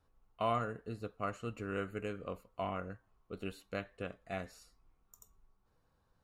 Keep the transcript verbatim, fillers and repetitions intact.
R is the partial derivative of R with respect to S.